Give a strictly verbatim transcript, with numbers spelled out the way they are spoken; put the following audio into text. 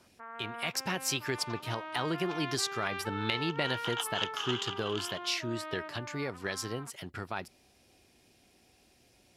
In Expat Secrets, Mikkel elegantly describes the many benefits that accrue to those that choose their country of residence and provides